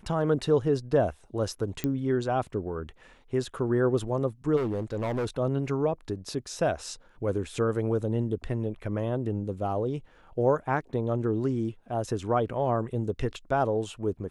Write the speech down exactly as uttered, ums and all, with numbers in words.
time until his death less than two years afterward, his career was one of brilliant and almost uninterrupted success, whether serving with an independent command in the Valley or acting under Lee as his right arm in the pitched battles with McClellan.